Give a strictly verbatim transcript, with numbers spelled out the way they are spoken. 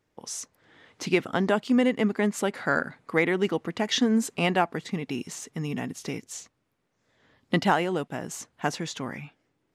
to give undocumented immigrants like her greater legal protections and opportunities in the United States. Natalia Lopez has her story.